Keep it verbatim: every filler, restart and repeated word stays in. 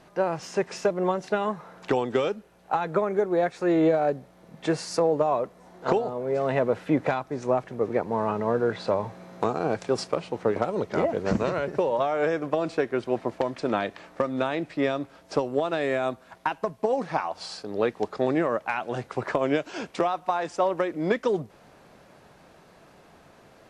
Uh, six, seven months now. Going good? Uh, going good. We actually uh, just sold out. Cool. Uh, we only have a few copies left, but we got more on order, so. Well, I feel special for having a copy yeah. then. All right, cool. All right, hey, the Bone Shakers will perform tonight from nine p m till one a m at the Boathouse in Lake Waconia, or at Lake Waconia. Drop by, celebrate Nickel